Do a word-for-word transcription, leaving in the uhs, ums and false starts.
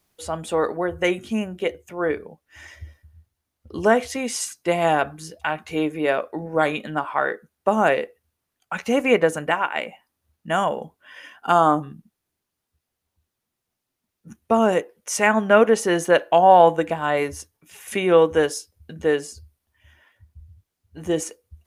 some sort where they can't get through. Lexi stabs Octavia right in the heart, but Octavia doesn't die. No. Um, but Sal notices that all the guys feel this, this, this